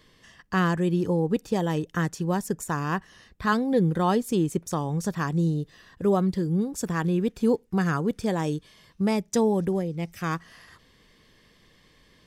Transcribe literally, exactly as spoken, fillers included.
อาร์ Radio วิทยาลัยอาชีวศึกษาทั้งหนึ่งร้อยสี่สิบสองสถานีรวมถึงสถานีวิทยุมหาวิทยาลัยแม่โจ้ด้วยนะคะ